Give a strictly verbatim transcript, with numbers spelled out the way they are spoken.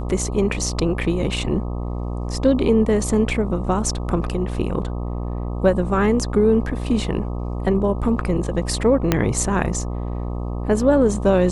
this interesting creation, stood in the center of a vast pumpkin field, where the vines grew in profusion and bore pumpkins of extraordinary size, as well as those